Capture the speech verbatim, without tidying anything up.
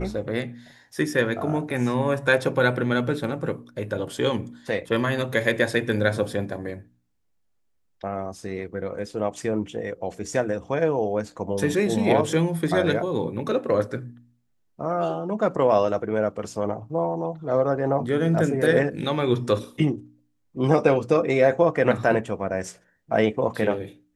Se ve, sí, se ve como Ah, que no está hecho para primera persona, pero ahí está la opción. sí. Yo imagino que G T A seis tendrá esa opción también. Ah, sí, pero ¿es una opción eh, oficial del juego o es como Sí, un, sí, un sí, mod opción oficial del agregado? juego. ¿Nunca lo probaste? Ah, nunca he probado la primera persona. No, no, la verdad que no. Yo lo Así intenté, que no me gustó. eh, no te gustó y hay juegos que no están No, hechos para eso. Hay juegos que no. sí.